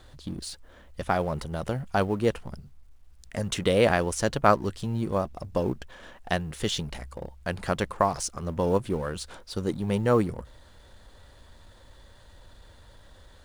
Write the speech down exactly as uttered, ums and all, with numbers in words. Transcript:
use. If I want another, I will get one. And today I will set about looking you up a boat and fishing tackle, and cut a cross on the bow of yours, so that you may know yours.